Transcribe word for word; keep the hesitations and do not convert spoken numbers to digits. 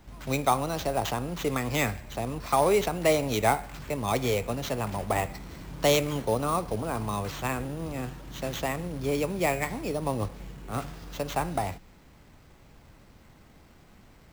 Nguyện vọng của nó sẽ là sẫm xi măng ha, sẫm khói, sẫm đen gì đó. Cái mỏ về của nó sẽ là màu bạc. Tem của nó cũng là màu xám xám xám giống da rắn gì đó mọi người. Đó, xám xám bạc.